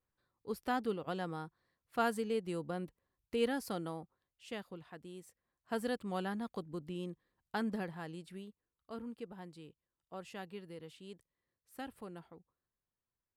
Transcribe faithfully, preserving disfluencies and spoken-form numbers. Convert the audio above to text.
استاد العلماء فاضل دیوبند تیرہ سو نو شیخ الحدیث حضرت مولانا قطب الدین اندھڑ ہالجوی اور ان کے بھانجے اور شاگرد رشید صرف و نحو